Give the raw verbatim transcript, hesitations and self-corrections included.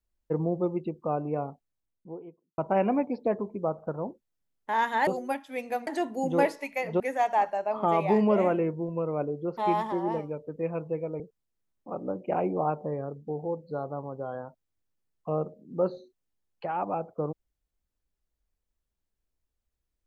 फिर मुंह पे भी चिपका लिया। वो एक पता है ना मैं किस टैटू की बात कर रहा हूँ? हाँ हाँ, तो बूमर च्युइंगम जो जो बूमर स्टिकर जो के साथ आता था, मुझे हाँ याद बूमर है। वाले बूमर वाले जो स्किन हाँ पे भी लग हाँ। जाते थे, हर जगह लग। मतलब क्या ही बात है यार, बहुत ज्यादा मजा आया। और बस क्या बात करूं।